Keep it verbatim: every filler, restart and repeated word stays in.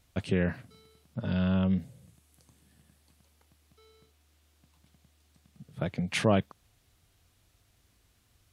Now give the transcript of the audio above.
Look here. Um, if I can try